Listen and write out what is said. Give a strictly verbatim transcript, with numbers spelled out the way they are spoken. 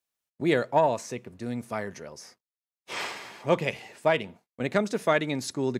We are all sick of doing fire drills. Okay, fighting. When it comes to fighting in school, the